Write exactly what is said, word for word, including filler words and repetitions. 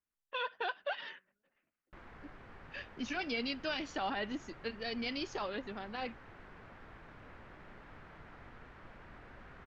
你说年龄段小孩子喜呃呃年龄小的喜欢，那